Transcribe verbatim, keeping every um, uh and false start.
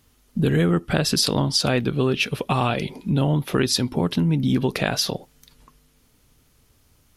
The river passes alongside the village of Eye, known for its important medieval castle.